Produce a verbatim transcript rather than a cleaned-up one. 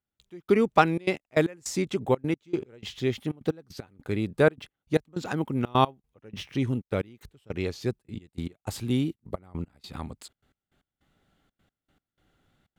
تُہۍ کٔرِو پنٛنہِ ایٚل ایٚل سی چہِ گۄڈنِچہِ رجسٹریشنہِ مُتعلِق زانٛکٲری درٕج، یَتھ منٛز امیُک ناو، رجسٹری ہُنٛد تٲریخ تہٕ سۄ ریاست ییٚتہِ یہِ اصلی بناونہٕ آسہِ آمٕژ۔